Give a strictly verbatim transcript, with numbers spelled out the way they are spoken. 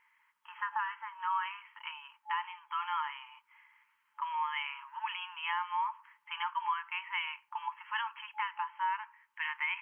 quizás a veces no es eh, tan en tono de como de bullying, digamos, sino como que es eh, como si fuera un chiste al pasar, pero te deja